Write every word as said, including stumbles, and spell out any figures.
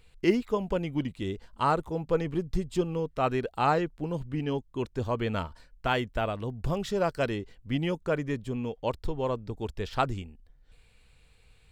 এই কোম্পানিগুলিকে আর কোম্পানি বৃদ্ধির জন্য তাদের আয় পুনঃবিনিয়োগ করতে হবে না, তাই তারা লভ্যাংশের আকারে বিনিয়োগকারীদের জন্য অর্থ বরাদ্দ করতে স্বাধীন।